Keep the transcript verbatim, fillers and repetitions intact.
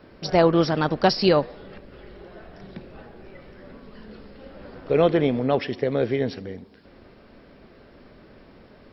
d'euros en educació. Que no tenim un nou sistema de finançament.